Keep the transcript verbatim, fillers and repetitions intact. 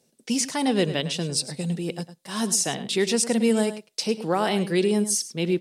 these kind of inventions are going to be a godsend. You're just going to be like, take raw ingredients, maybe